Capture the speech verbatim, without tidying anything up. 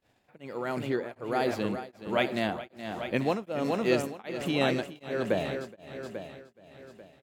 happening around here at Horizon right now. And one of them is I P M Airbag.